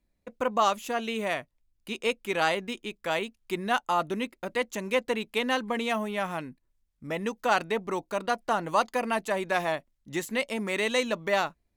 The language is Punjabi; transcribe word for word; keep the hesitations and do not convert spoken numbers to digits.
ਇਹ ਪ੍ਰਭਾਵਸ਼ਾਲੀ ਹੈ ਕਿ ਇਹ ਕਿਰਾਏ ਦੀ ਇਕਾਈ ਕਿੰਨਾ ਆਧੁਨਿਕ ਅਤੇ ਚੰਗੇ ਤਰੀਕੇ ਨਾਲ ਬਣੀਆਂ ਹੋਈਆਂ ਹਨ। ਮੈਨੂੰ ਘਰ ਦੇ ਬਰੋਕਰ ਦਾ ਧੰਨਵਾਦ ਕਰਨਾ ਚਾਹੀਦਾ ਹੈ ਜਿਸ ਨੇ ਇਹ ਮੇਰੇ ਲਈ ਲੱਭਿਆ।